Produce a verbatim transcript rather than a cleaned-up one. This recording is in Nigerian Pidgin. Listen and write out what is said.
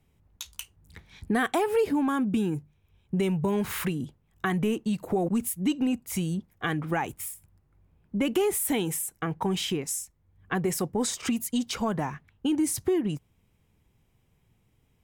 Na every human being dem born free and dey equal with dignity and rights. They get sense and conscience, and they suppose treat each other in the spirit.